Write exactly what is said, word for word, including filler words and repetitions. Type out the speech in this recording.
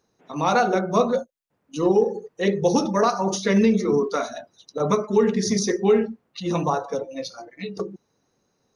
हमारा लगभग जो एक बहुत बड़ा आउटस्टैंडिंग जो होता है, लगभग कोल्ड टीसी से कोल्ड की हम बात करने जा रहे हैं, तो